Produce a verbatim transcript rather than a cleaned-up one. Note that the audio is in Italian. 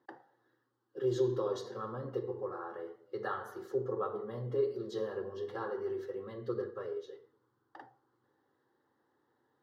Risultò estremamente popolare ed anzi fu probabilmente il genere musicale di riferimento del paese.